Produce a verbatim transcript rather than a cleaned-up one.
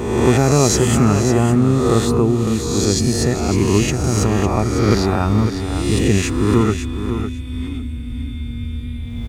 Požádala slečna hledání prostou dívku z vesnice, aby dvojčata vzala do parku brzy ráno, ještě než půjdou do školy.